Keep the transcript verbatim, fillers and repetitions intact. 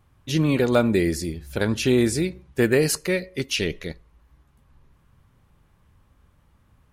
Origini irlandesi, francesi, tedesche e ceche.